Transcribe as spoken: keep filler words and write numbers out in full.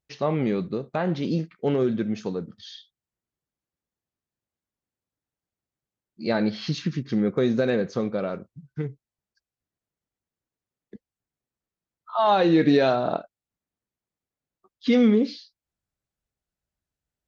hoşlanmıyordu. Bence ilk onu öldürmüş olabilir. Yani hiçbir fikrim yok. O yüzden evet, son kararım. Hayır ya. Kimmiş?